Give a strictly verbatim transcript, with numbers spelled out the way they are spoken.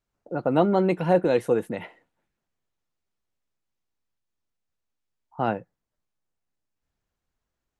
なんか何万年か早くなりそうですね。はい。